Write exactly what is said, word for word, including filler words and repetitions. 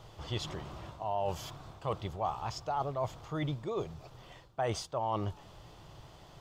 history of Côte d'Ivoire started off pretty good based on